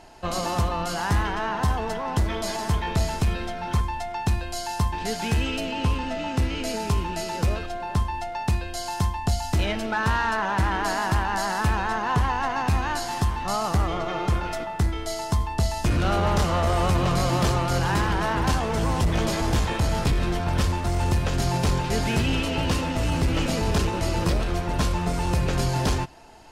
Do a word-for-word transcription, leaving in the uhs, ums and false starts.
All I want to be in my heart, Lord, I want to be